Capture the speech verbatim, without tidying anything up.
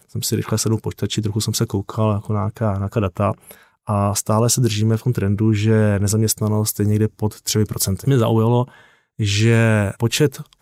jsem si rychle sedl v počítači, trochu jsem se koukal jako nějaká, nějaká data a stále se držíme v tom trendu, že nezaměstnanost je někde pod třemi procenty. Mě zaujalo, že počet